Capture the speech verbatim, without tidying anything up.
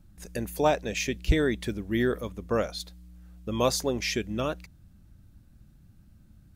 and flatness should carry to the rear of the breast. The muscling should not